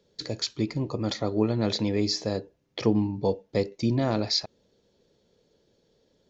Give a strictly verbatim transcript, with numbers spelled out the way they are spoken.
que expliquen com es regulen els nivells de trombopetina a la sang.